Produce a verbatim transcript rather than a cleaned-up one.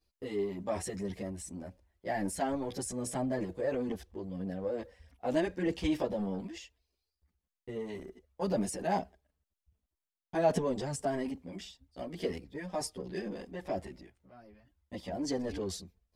e, bahsedilir kendisinden. Yani sahanın ortasına sandalye koyar, öyle futbolunu oynar. Adam hep böyle keyif adamı olmuş. E, o da mesela hayatı boyunca hastaneye gitmemiş. Sonra bir kere gidiyor, hasta oluyor ve vefat ediyor. Vay be. Mekanı cennet olsun.